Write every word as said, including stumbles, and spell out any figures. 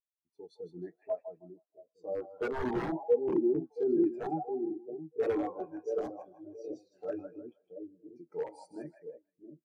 It's also the next play on it. So, but all in all, send the guitar, gotta love that stuff. It's just crazy. It's a gloss neck.